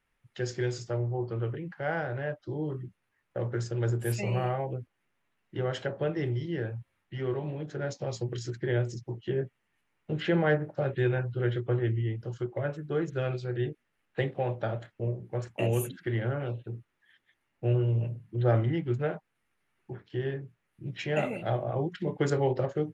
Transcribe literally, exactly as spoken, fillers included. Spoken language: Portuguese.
que as crianças estavam voltando a brincar, né, tudo, estavam prestando mais atenção na Sim. aula. E eu acho que a pandemia piorou muito, né, a situação para essas crianças, porque não tinha mais o que fazer, né, durante a pandemia. Então foi quase dois anos ali sem contato com, com, as- com É, outras sim. crianças, com os amigos, né, porque não tinha, É. a, a última coisa a voltar foi